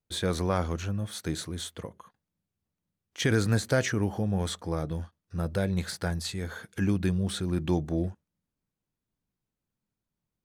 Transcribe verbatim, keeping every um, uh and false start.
злагоджено в стислий строк. Через нестачу рухомого складу на дальніх станціях люди мусили добу